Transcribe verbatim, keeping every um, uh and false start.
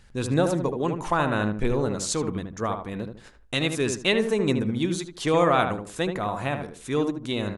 There's nothing but one quinine pill and a sodamint drop in it, and if there's anything in the music cure, I don't think I'll have it filled again.